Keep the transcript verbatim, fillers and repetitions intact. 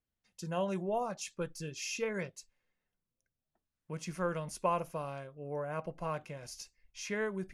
to not only watch, but to share it. What you've heard on Spotify or Apple Podcasts, share it with